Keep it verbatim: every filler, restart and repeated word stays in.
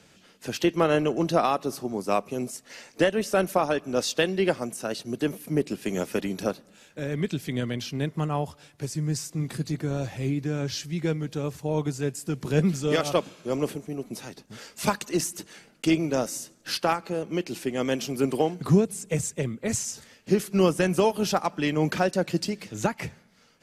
versteht man eine Unterart des Homo sapiens, der durch sein Verhalten das ständige Handzeichen mit dem Mittelfinger verdient hat. Äh, Mittelfingermenschen nennt man auch Pessimisten, Kritiker, Hater, Schwiegermütter, Vorgesetzte, Bremser. Ja, stopp, wir haben nur fünf Minuten Zeit. Fakt ist, gegen das starke Mittelfingermenschen-Syndrom, kurz S M S, hilft nur sensorische Ablehnung kalter Kritik. Sack.